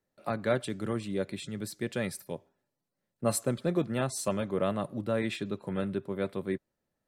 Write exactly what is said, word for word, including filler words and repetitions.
Agacie grozi jakieś niebezpieczeństwo. Następnego dnia z samego rana udaje się do komendy powiatowej.